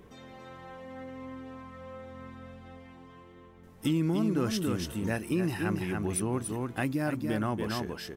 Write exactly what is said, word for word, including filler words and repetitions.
ایمان داشتیم در این حمله بزرگ اگر بنا باشه